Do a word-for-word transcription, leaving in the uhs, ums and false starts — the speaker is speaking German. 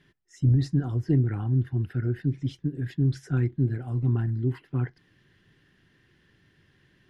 Sie müssen also im Rahmen von veröffentlichten Öffnungszeiten der allgemeinen Luftfahrt